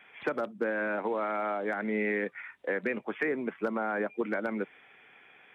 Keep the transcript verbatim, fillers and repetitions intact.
السبب هو يعني بين قوسين مثل ما يقول الإعلام